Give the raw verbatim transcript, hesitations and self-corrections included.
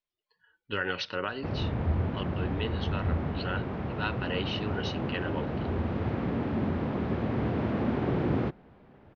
Durant els treballs, el paviment es va recolzar i va aparèixer una cinquena volta.